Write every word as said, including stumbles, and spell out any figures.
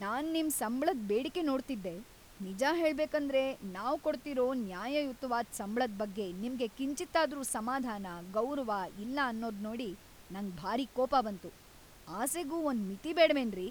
ನಾನ್ ನಿಮ್ ಸಂಬ್ಳದ್ ಬೇಡಿಕೆ ನೋಡ್ತಿದ್ದೆ. ನಿಜ ಹೇಳ್ಬೇಕಂದ್ರೆ, ನಾವ್ ಕೊಡ್ತಿರೋ ನ್ಯಾಯಯುತವಾದ್ ಸಂಬ್ಳದ್ ಬಗ್ಗೆ ನಿಮ್ಗೆ ಕಿಂಚಿತ್ತಾದ್ರೂ ಸಮಾಧಾನ, ಗೌರವ ಇಲ್ಲ ಅನ್ನೋದ್ ನೋಡಿ ನಂಗ್ ಭಾರಿ ಕೋಪ ಬಂತು. ಆಸೆಗೂ ಒಂದ್ ಮಿತಿ ಬೇಡ್ವೇನ್ರಿ?!